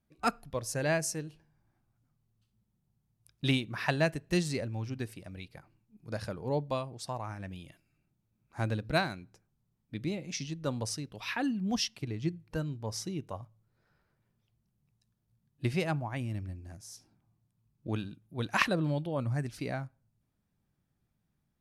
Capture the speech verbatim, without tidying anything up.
أكبر سلاسل لمحلات التجزئة الموجودة في أمريكا ودخل أوروبا وصار عالميا. هذا البراند ببيع إشي جدا بسيط وحل مشكلة جدا بسيطة لفئة معينة من الناس. وال... والأحلى بالموضوع أنه هذه الفئة